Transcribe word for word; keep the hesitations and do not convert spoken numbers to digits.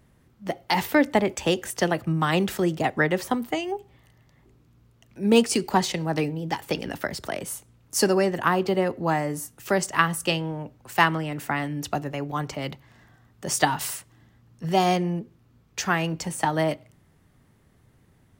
the effort that it takes to like mindfully get rid of something makes you question whether you need that thing in the first place. So the way that I did it was first asking family and friends whether they wanted the stuff, then trying to sell it,